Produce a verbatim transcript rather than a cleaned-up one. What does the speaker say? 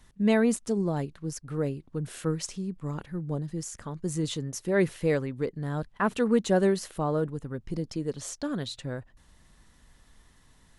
Mary's delight was great when first he brought her one of his compositions very fairly written out, after which others followed with a rapidity that astonished her.